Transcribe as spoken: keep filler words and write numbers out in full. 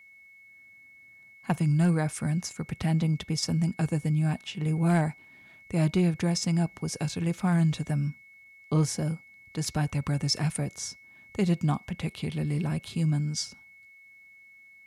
Having no reference for pretending to be something other than you actually were, the idea of dressing up was utterly foreign to them. Also, despite their brother's efforts, they did not particularly like humans.